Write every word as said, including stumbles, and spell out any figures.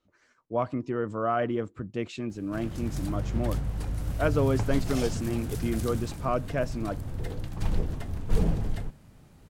walking through a variety of predictions and rankings and much more. As always, thanks for listening. If you enjoyed this podcast and like